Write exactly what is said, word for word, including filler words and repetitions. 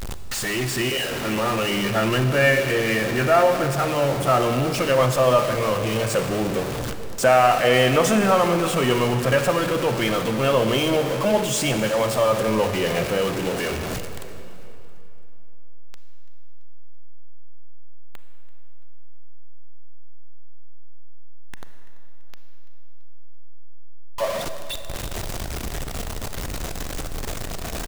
Sí, sí, hermano, y realmente eh, yo estaba pensando, o sea, lo mucho que ha avanzado la tecnología en ese punto. O sea, eh, no sé si solamente soy yo, me gustaría saber qué tú opinas. ¿Tú opinas lo mismo? ¿Cómo tú sientes que ha avanzado la tecnología en este último tiempo?